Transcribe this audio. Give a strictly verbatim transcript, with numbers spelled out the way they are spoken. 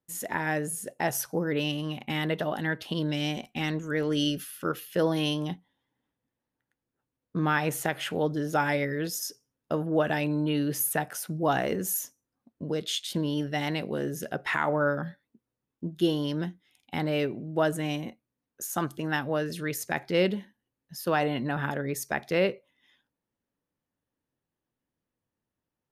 as escorting and adult entertainment and really fulfilling my sexual desires of what I knew sex was, which to me then it was a power game and it wasn't something that was respected. So I didn't know how to respect it.